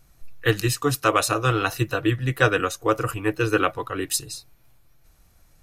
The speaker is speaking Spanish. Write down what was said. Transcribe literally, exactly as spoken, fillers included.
El disco está basado en la cita bíblica de los cuatro jinetes del Apocalipsis.